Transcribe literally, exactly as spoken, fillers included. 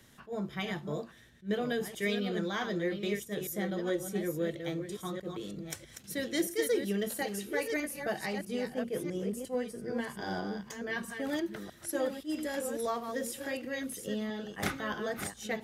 apple and pineapple. Middle notes geranium and lavender, base notes sandalwood, cedarwood, and tonka bean. So this is a unisex fragrance, but I do think it leans towards ma uh, masculine. So he does love this fragrance, and I thought let's check